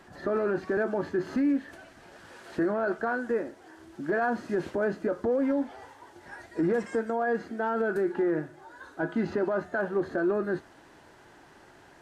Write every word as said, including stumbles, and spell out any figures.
Solo les queremos decir, señor alcalde, gracias por este apoyo. Y este no es nada de que aquí se va a estar los salones